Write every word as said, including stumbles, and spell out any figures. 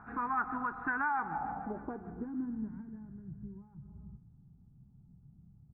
الصلاة والسلام مقدما على من سواه.